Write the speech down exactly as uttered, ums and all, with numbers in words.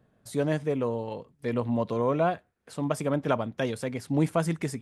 de, lo, de los Motorola son básicamente la pantalla, o sea que es muy fácil que se